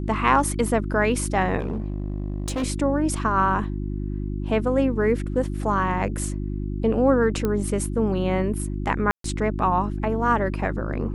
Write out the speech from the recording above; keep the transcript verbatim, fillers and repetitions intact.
The house is of grey stone, two stories high, heavily roofed with flags, in order to resist the winds that might strip off a lighter covering.